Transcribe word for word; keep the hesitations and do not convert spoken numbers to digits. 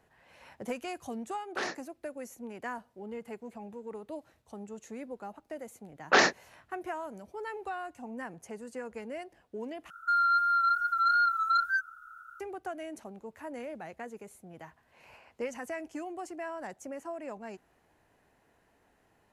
대기의 건조함도 계속되고 있습니다. 오늘 대구 경북으로도 건조주의보가 확대됐습니다. 한편 호남과 경남, 제주 지역에는 오늘 아침부터는 전국 하늘 맑아지겠습니다. 내일 자세한 기온 보시면 아침에 서울이 영하